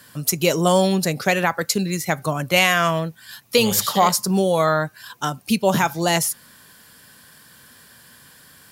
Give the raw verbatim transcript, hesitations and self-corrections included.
um, to get loans and credit opportunities have gone down. Things oh, cost more. Uh, people have less